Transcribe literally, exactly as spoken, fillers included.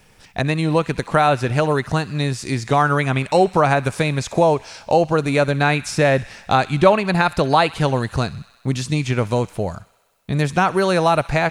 And then you look at the crowds that Hillary Clinton is is garnering. I mean, Oprah had the famous quote. Oprah the other night said, uh, you don't even have to like Hillary Clinton. We just need you to vote for her. And there's not really a lot of passion